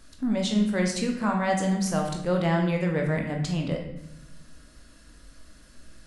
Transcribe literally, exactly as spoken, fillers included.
permission for his two comrades and himself to go down near the river and obtained it.